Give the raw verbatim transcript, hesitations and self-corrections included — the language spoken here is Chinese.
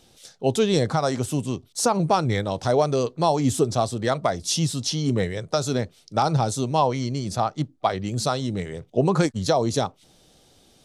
我最近也看到一个数字，上半年哦，台湾的贸易顺差是两百七十七亿美元，但是呢，南韩是贸易逆差一百零三亿美元。我们可以比较一下。